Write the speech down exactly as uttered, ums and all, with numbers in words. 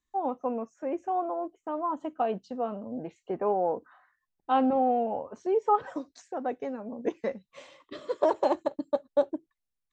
もうその水槽の大きさは世界一番なんですけど、あの、水槽の大きさだけなので